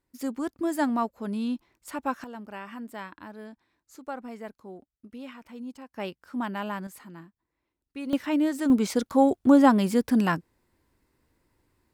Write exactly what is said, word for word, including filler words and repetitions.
जोबोद मोजां मावख'नि साफा खालामग्रा हान्जा आरो सुपारभाइजारखौ बे हाथाइनि थाखाय खोमाना लानो साना, बेनिखायनो जों बिसोरखौ मोजाङै जोथोन ला।